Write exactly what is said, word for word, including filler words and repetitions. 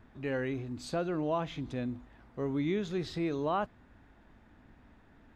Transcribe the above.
Dairy in southern Washington, where we usually see a lot